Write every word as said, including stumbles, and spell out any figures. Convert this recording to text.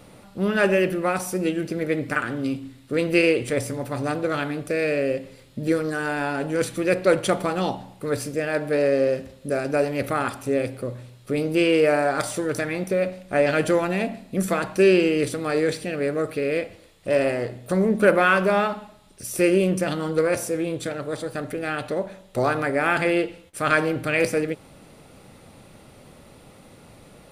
una delle più basse degli ultimi vent'anni, quindi cioè, stiamo parlando veramente di, una, di uno scudetto al ciapanò, come si direbbe da, dalle mie parti, ecco. Quindi eh, assolutamente hai ragione, infatti insomma io scrivevo che eh, comunque vada, se l'Inter non dovesse vincere questo campionato, poi magari farà l'impresa di